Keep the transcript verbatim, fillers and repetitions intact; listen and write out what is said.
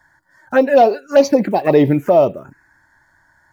And uh, let's think about that even further.